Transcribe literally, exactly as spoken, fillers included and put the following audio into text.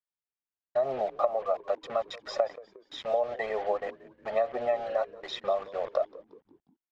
何もかもがたちまち腐り、指紋で汚れ、ぐにゃぐにゃになってしまうようだ。